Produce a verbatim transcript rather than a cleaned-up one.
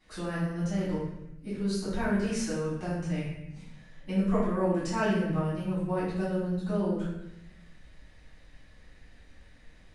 lying on the table. It was the Paradiso of Dante, in the proper old Italian binding of white vellum and gold.